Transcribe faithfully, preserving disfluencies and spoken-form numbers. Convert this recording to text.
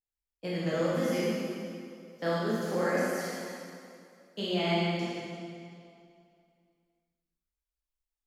in the middle of the zoo, filled with tourists, and